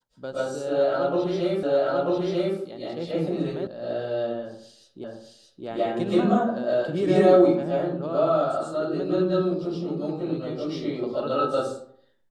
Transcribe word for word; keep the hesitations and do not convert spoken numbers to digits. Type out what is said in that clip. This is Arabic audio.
بس انا برضه شايف انا برضه شايف يعني شايف ان الكلمات آه يعني يعني كلمه آه كبيره قوي، فاهم؟ اللي هو اصلا الادمان ده ممكن ممكن ما يكونش مخدرات بس،